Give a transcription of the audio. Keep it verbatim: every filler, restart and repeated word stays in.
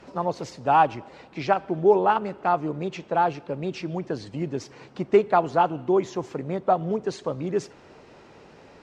na nossa cidade, que já tomou lamentavelmente, tragicamente muitas vidas, que tem causado dor e sofrimento a muitas famílias.